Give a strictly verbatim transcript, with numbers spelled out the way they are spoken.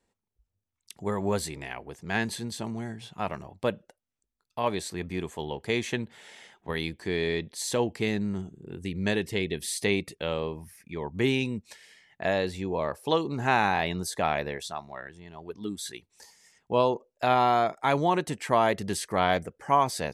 Where was he now? With Manson somewheres? I don't know. But obviously a beautiful location where you could soak in the meditative state of your being as you are floating high in the sky there somewheres, you know, with Lucy. Well, uh, I wanted to try to describe the process